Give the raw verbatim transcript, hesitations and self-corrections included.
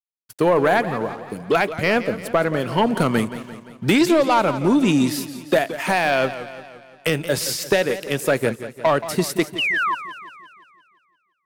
Thor Ragnarok and Black Panther and Spider-Man Homecoming, these are a lot of movies that have an aesthetic. It's like an artistic